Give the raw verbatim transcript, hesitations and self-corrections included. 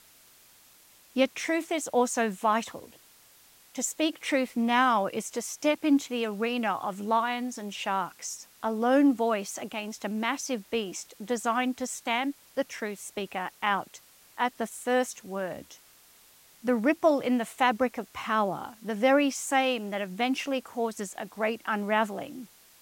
Yet truth is also vital. To speak truth now is to step into the arena of lions and sharks, a lone voice against a massive beast designed to stamp the truth speaker out at the first word. The ripple in the fabric of power, the very same that eventually causes a great unraveling,